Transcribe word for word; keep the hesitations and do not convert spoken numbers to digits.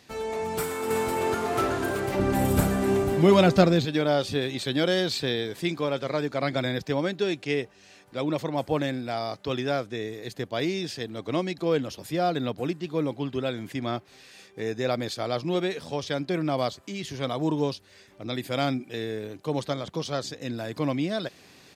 Muy buenas tardes, señoras y señores. Eh, cinco horas de radio que arrancan en este momento y que de alguna forma ponen la actualidad de este país en lo económico, en lo social, en lo político, en lo cultural encima eh, de la mesa. A las nueve, José Antonio Navas y Susana Burgos analizarán eh, cómo están las cosas en la economía.